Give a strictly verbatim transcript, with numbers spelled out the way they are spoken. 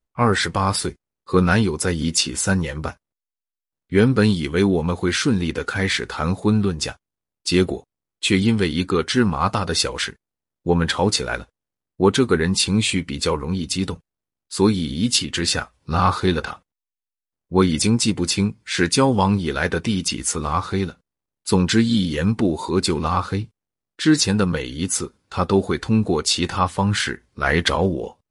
二十八岁，和男友在一起三年半。原本以为我们会顺利地开始谈婚论嫁，结果却因为一个芝麻大的小事，我们吵起来了。我这个人情绪比较容易激动，所以一气之下拉黑了他。我已经记不清是交往以来的第几次拉黑了，总之一言不合就拉黑。之前的每一次他都会通过其他方式来找我。